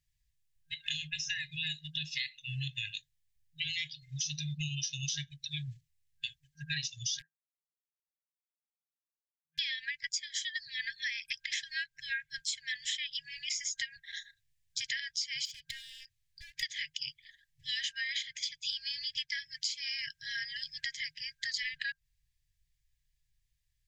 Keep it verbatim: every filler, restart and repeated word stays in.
আমার কাছে এগুলো এতটা ফ্যাক্ট মনে হয় না। জানি কি ভবিষ্যতে কোনো সমস্যা করতে পারবো, করতে পারি সমস্যা। আমার কাছে আসলে মনে হয় একটা সময় পর হচ্ছে মানুষের ইমিউনি সিস্টেম যেটা হচ্ছে সেটা কমতে থাকে, বয়স বাড়ার সাথে সাথে ইমিউনিটিটা হচ্ছে লো হতে থাকে, তো যার কারণে